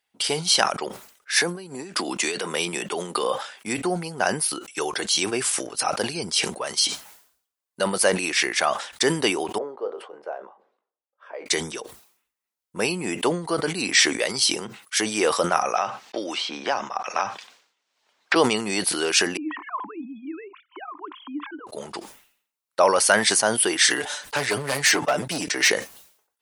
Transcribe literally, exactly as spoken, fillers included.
天下中，身为女主角的美女东阁与多名男子有着极为复杂的恋情关系。那么在历史上真的有东阁的存在吗？还真有。美女东阁的历史原型是叶赫那拉·布西亚马拉。这名女子是历史上唯一一位嫁过七次的公主。到了三十三岁时，她仍然是完璧之身。